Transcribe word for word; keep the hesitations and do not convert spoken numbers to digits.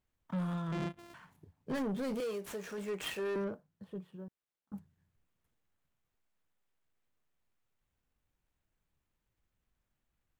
啊，那你最近一次出去吃是吃的？